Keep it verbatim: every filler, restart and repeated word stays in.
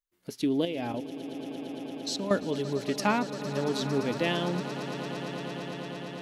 Let's do layout. Sort, we'll do move to top, and then we'll just move it down.